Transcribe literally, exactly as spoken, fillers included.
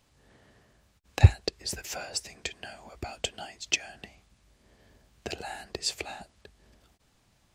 That is the first thing to know about tonight's journey. The land is flat,